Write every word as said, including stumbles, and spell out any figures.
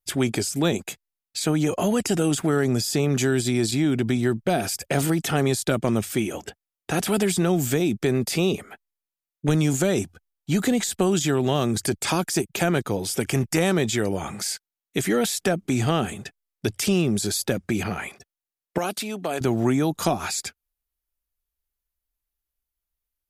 its weakest link. So you owe it to those wearing the same jersey as you to be your best every time you step on the field. That's why there's no vape in team. When you vape, you can expose your lungs to toxic chemicals that can damage your lungs. If you're a step behind, the team's a step behind. Brought to you by The Real Cost.